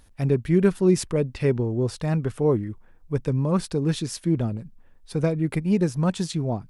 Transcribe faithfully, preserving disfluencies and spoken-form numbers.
and a beautifully spread table will stand before you with the most delicious food on it, so that you can eat as much as you want.